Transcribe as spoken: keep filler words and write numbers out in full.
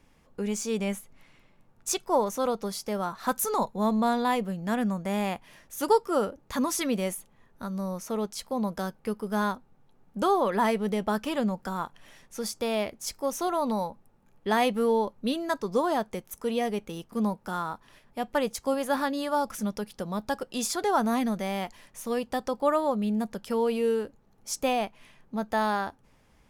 嬉しいです。チコソロとしては初のワンマンライブになるのですごく楽しみです。あのソロチコの楽曲がどうライブで化けるのか、そしてチコソロのライブをみんなとどうやって作り上げていくのか、やっぱりチコ with ハニーワークスの時と全く一緒ではないので、そういったところをみんなと共有して、また